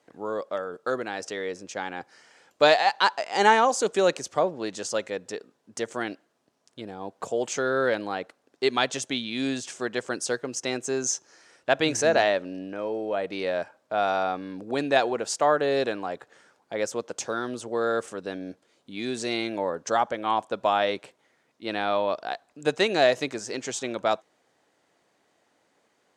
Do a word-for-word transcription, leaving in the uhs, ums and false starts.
rural or urbanized areas in China. But I, and I also feel like it's probably just like a di- different, you know, culture, and like it might just be used for different circumstances. That being mm-hmm. said, I have no idea um, when that would have started, and like I guess what the terms were for them using or dropping off the bike. You know, I, the thing that I think is interesting about